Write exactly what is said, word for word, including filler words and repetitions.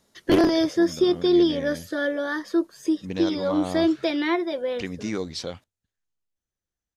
Pero de esos siete viene, libros solo ha subsistido un centenar de versos. Primitivo, quizá.